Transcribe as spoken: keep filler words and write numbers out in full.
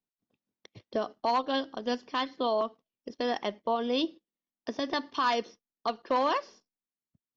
The organ of this catalog is made of ebony, and centerpipes, of course.